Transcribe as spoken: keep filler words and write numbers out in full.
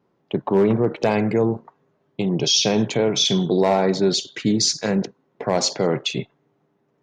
The green rectangle in the center symbolizes peace and prosperity.